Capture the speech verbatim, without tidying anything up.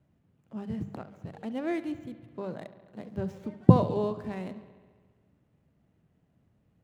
Wow, that sucks. Eh. I never really see people like like the super old kind.